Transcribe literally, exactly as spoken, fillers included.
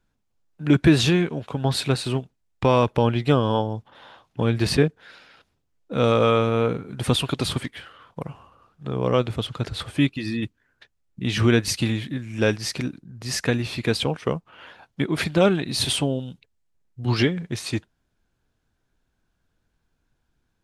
Le P S G ont commencé la saison pas, pas en Ligue un, hein, en, en L D C, euh, de façon catastrophique. Voilà. De, voilà, de façon catastrophique. Ils, y- ils jouaient la, disquali- la disqual- disqualification, tu vois. Mais au final, ils se sont bougés et c'est